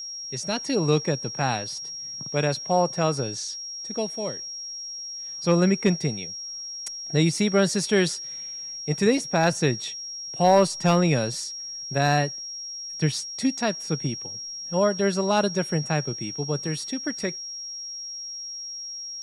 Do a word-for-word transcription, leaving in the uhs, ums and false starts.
is not to look at the past, but as Paul tells us, to go forward. So let me continue. Now you see, brothers and sisters, in today's passage, Paul's telling us that there's two types of people, or there's a lot of different type of people, but there's two particular